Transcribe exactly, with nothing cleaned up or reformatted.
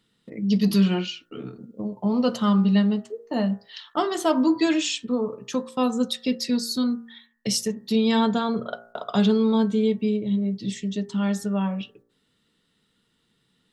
gibi durur. Onu da tam bilemedim de. Ama mesela bu görüş, bu çok fazla tüketiyorsun, işte dünyadan arınma diye bir hani düşünce tarzı var.